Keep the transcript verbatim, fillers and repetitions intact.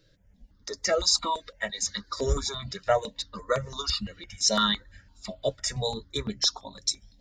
The telescope and its enclosure developed a revolutionary design for optimal image quality.